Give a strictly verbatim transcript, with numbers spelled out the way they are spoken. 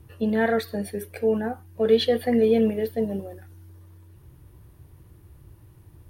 Inarrosten zizkiguna, horixe zen gehien miresten genuena.